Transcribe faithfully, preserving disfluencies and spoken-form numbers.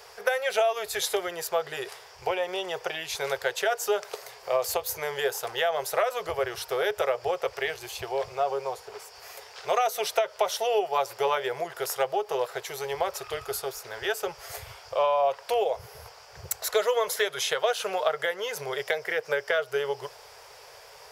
Тогда не жалуйтесь, что вы не смогли более-менее прилично накачаться э, собственным весом. Я вам сразу говорю, что это работа прежде всего на выносливость. Но раз уж так пошло у вас в голове, мулька сработала, хочу заниматься только собственным весом, э, то скажу вам следующее. Вашему организму и конкретно каждой его группе